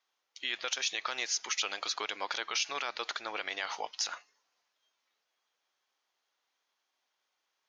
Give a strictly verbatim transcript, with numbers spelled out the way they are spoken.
I jednocześnie koniec spuszczonego z góry mokrego sznura dotknął ramienia chłopca.